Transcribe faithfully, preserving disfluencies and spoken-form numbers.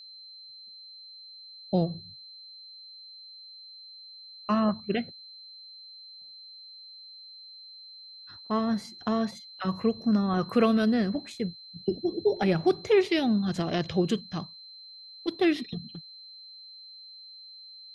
어. 아, 그래? 아, 시- 아, 시- 아, 그렇구나. 그러면은 혹시, 호, 호, 아, 야, 호텔 수영 하자. 야, 더 좋다. 호텔 수영.